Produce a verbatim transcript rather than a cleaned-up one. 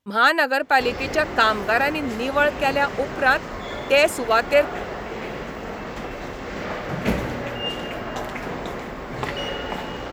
म्हानगरपालिकेच्या कामगारांनी निवळ केल्या उपरांत ते सुवातेर